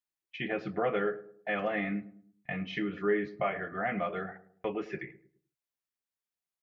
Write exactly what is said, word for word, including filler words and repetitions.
She has a brother, Alain, and she was raised by her grandmother, Felicity.